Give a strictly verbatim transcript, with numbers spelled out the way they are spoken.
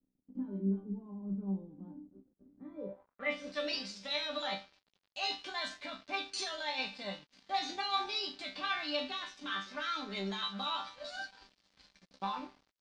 Tell him that war's over. Hey, listen to me, Staveley. Hitler's capitulated. There's no need to carry your gas mask round in that box. Fun?